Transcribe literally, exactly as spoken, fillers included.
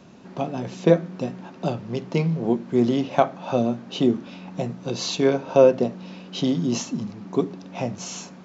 but I felt that a meeting would really help her heal and assure her that he is in good hands.